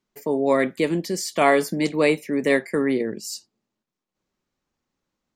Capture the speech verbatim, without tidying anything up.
award given to stars midway through their careers.